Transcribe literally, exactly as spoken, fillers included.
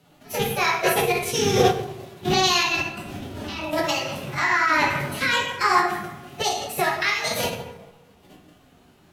Twist up, this is a two-man and woman uh, type of thing. So I need to